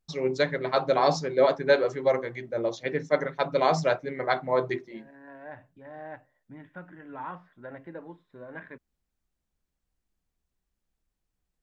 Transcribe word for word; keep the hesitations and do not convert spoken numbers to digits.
وتذاكر لحد العصر، الوقت ده يبقى فيه بركة جدا. لو صحيت الفجر لحد العصر هتلم معاك مواد كتير. ياه ياه، من الفجر للعصر؟ ده انا كده بص، ده انا اخر